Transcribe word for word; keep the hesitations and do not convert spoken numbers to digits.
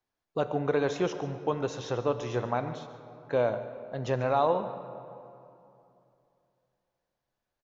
La congregació es compon de sacerdots i germans que, en general,